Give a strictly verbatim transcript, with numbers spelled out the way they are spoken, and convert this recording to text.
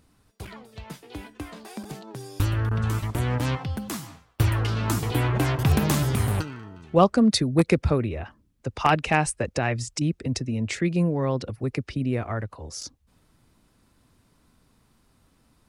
Welcome to Wikipedia, the podcast that dives deep into the intriguing world of Wikipedia articles.